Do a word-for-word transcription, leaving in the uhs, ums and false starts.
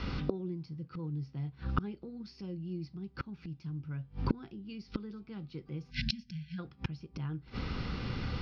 all into the corners there. I also use my coffee tamperer, quite a useful little gadget this, just to help press it down.